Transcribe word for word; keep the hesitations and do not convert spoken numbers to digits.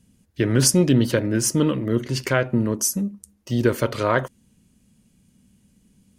Wir müssen die Mechanismen und Möglichkeiten nutzen, die der Vertrag